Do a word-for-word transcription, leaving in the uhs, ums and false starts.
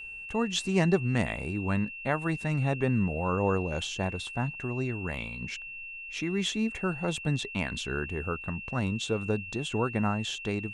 Towards the end of May, when everything had been more or less satisfactorily arranged, she received her husband's answer to her complaints of the disorganized state of